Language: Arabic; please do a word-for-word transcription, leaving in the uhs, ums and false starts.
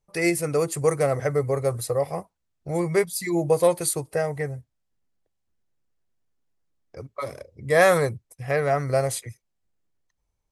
ايه سندوتش برجر، انا بحب البرجر بصراحة، وبيبسي وبطاطس وبتاع وكده. جامد، حلو يا عم، لا انا شايف.